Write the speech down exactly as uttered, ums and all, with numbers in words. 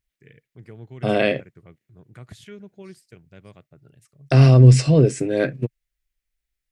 て、業務効率だはい。ったりとか、あの学習の効率っていうのもだいぶ上がったんじゃないですか？ああ、もうそうですね。